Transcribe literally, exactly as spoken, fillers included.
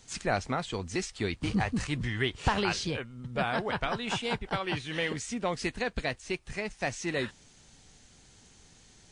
petit classement sur dix qui a été attribué. Par les chiens. Euh, ben ouais, par les chiens puis par les humains aussi. Donc, c'est très pratique, très facile à utiliser.